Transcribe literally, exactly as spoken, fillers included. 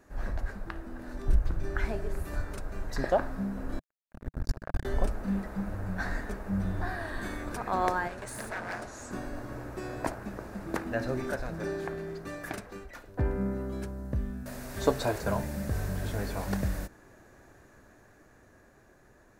알겠어. 진짜? 어, 알겠어. 내가 저기까지 안 들어줘. 수업 잘 들어. 조심히 들어.